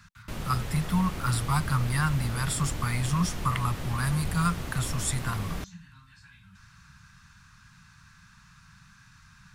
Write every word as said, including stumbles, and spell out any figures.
El títol es va canviar en diversos països per la polèmica que suscitava.